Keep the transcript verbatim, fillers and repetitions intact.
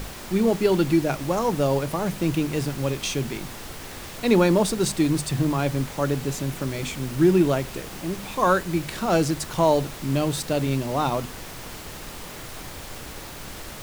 We won't be able to do that well, though, if our thinking isn't what it should be. Anyway, most of the students to whom I've imparted this information really liked it, in part because it's called No Studying Allowed.